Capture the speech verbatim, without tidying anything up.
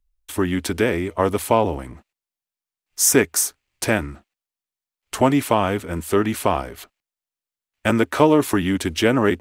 for you today are the following: six, ten, twenty-five and thirty-five. And the color for you to generate